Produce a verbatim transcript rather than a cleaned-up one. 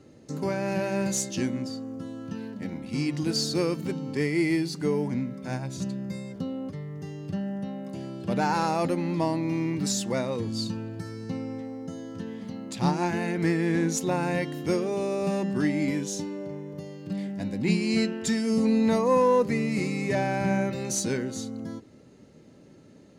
questions and heedless of the days going past. But out among the swells, time is like the breeze, and the need to know the answers